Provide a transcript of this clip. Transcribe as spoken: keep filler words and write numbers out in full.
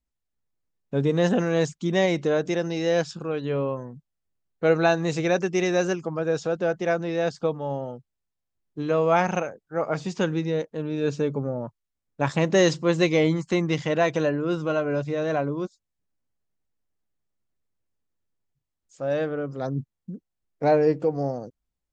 Lo tienes en una esquina y te va tirando ideas rollo. Pero en plan, ni siquiera te tira ideas del combate, solo te va tirando ideas como lo vas. ra- lo- ¿Has visto el vídeo, el vídeo ese como la gente después de que Einstein dijera que la luz va a la velocidad de la luz? ¿Sabes? Pero en plan, claro, es como